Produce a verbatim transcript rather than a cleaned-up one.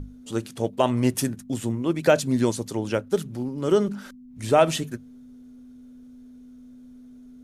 Buradaki toplam metin uzunluğu birkaç milyon satır olacaktır. Bunların güzel bir şekilde